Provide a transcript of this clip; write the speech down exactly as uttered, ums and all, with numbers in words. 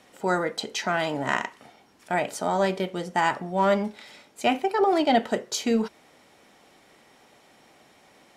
forward to trying that. All right, so all I did was that one. See, I think I'm only going to put two.